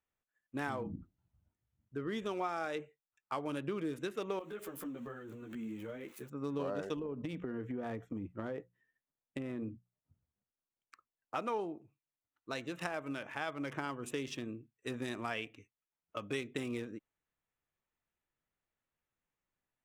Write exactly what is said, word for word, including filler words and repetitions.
Now, mm. the reason why I want to do this, this is a little different from the birds and the bees, right? This is a little, right. this is a little deeper, if you ask me, right? And I know, like, just having a having a conversation isn't like a big thing. Is